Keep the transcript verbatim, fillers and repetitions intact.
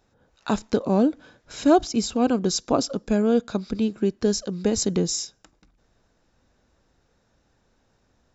After all, Phelps is one of the sports apparel company's greatest ambassadors.